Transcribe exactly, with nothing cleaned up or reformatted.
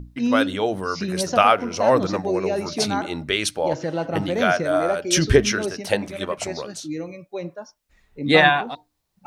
You can buy the over because the Dodgers are the number one over team in baseball, and you got uh, two pitchers that tend to give up some runs. Yeah.